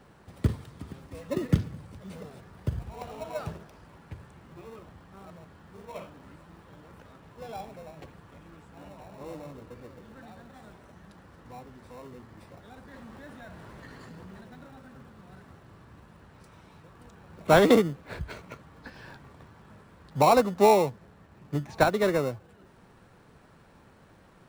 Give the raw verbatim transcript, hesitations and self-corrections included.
பிரவீன் பாலுக்கு போ, நீ ஸ்டாட்டிக்கா இருக்காத.